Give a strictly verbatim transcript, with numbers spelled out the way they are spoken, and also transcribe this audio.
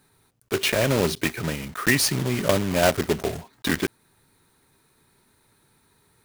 The channel is becoming increasingly unnavigable due to